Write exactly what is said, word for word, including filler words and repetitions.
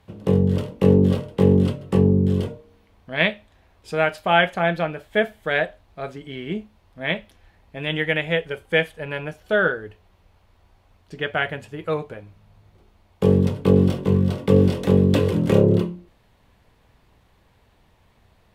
right? So that's five times on the fifth fret of the E, right? And then you're going to hit the fifth and then the third to get back into the open.